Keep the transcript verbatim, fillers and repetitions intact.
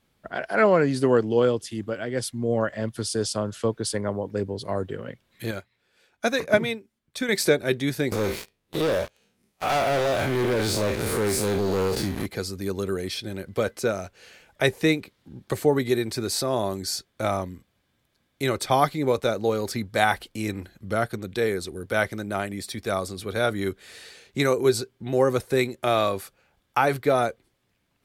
I don't want to use the word loyalty, but I guess more emphasis on focusing on what labels are doing. Yeah. I think, I mean, to an extent, I do think, like, yeah, I, I mean, I just like the phrase label loyalty because of the alliteration in it. But uh, I think before we get into the songs, um, you know, talking about that loyalty back in, back in the day, as it were, back in the nineties, two thousands, what have you, you know, it was more of a thing of, I've got